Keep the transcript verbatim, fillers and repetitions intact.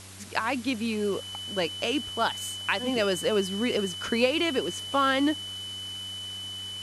I give you like A plus. I think that was it was re- it was creative. It was fun.